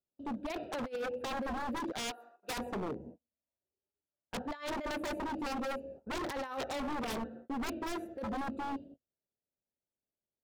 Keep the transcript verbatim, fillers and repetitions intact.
to get away from the usage of gasoline. Applying the necessary changes will allow everyone to witness the beauty